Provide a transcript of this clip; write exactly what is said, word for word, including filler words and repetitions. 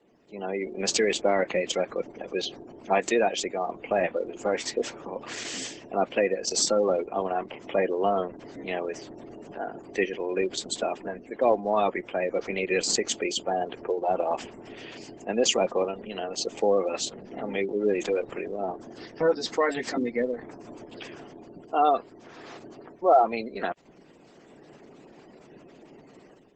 you know, Mysterious Barricades record. It was, I did actually go out and play it, but it was very difficult. And I played it as a solo. I went out and played alone, you know, with uh, digital loops and stuff. And then the Golden Wire we played, but we needed a six-piece band to pull that off. And this record, and you know, there's the four of us, and, and we, we really do it pretty well. How did this project come together? Uh, well, I mean, you know,